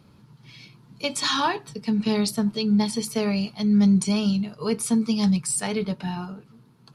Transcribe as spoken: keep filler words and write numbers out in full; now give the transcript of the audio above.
It's hard to compare something necessary and mundane with something I'm excited about.